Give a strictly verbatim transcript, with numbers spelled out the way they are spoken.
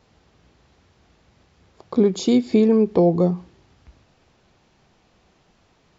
включи фильм тога